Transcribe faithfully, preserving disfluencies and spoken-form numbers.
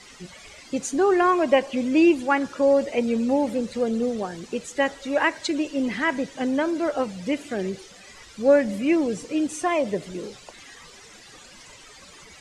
It's no longer that you leave one code and you move into a new one. It's that you actually inhabit a number of different worldviews inside of you.